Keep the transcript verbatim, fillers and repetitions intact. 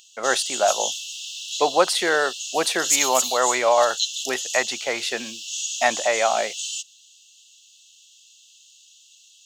university level. But what's your what's your view on where we are with education and A I?